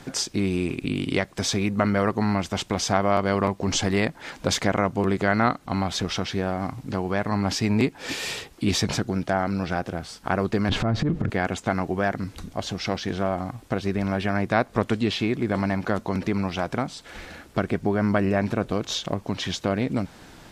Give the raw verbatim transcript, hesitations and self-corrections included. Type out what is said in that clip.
I, i acte seguit vam veure com es desplaçava a veure el conseller d'Esquerra Republicana amb el seu soci de, de govern, amb la Cindy, i sense comptar amb nosaltres. Ara ho té més fàcil perquè ara estan a govern els seus socis a president de la Generalitat, però tot i així li demanem que compti amb nosaltres perquè puguem vetllar entre tots el consistori. Doncs